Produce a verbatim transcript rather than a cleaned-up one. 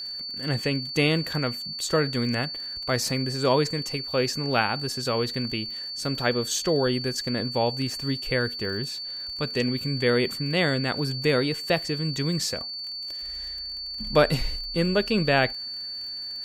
And I think Dan kind of started doing that by saying this is always going to take place in the lab. This is always going to be some type of story that's going to involve these three characters. But then we can vary it from there, and that was very effective in doing so. But in looking back,